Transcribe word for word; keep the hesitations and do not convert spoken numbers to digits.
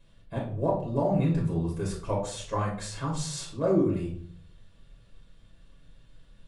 At what long intervals this clock strikes, how slowly!